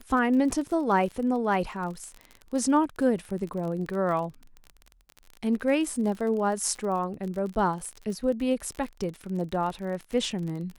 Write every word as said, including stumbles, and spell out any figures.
confinement of the life in the lighthouse was not good for the growing girl, and Grace never was strong and robust as would be expected from the daughter of fishermen